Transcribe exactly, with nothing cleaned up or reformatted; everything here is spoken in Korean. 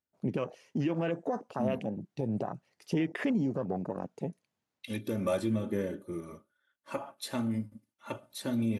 그러니까 이 영화를 꼭 봐야 음. 된다. 제일 큰 이유가 뭔 것 같아? 일단 마지막에 그 합창, 합창이